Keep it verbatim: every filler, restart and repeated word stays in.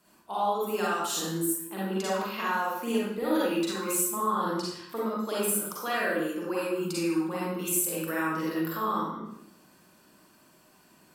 all of the options, and we don't have the ability to respond from a place of clarity the way we do when we stay grounded and calm.